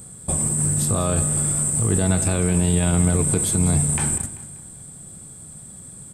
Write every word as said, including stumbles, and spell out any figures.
so that we don't have to have any uh, metal clips in there.